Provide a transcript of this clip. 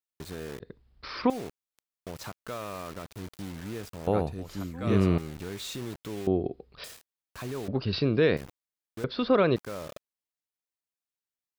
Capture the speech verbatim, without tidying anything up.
이제 프로 작가가 되기 위해서 어, 되기 위해서 음. 열심히 또 달려오고 계신데 웹소설 하니까